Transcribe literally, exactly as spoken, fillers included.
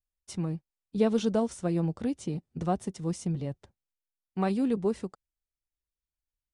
тьмы. Я выжидал в своем укрытии двадцать восемь лет. Мою любовь ук...